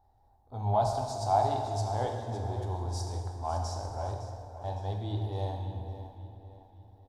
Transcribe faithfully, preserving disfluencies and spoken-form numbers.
In Western society, it's a very individualistic mindset, right? And maybe in